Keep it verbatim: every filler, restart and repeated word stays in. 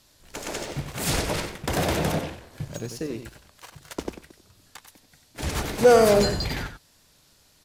Era esse aí. Não!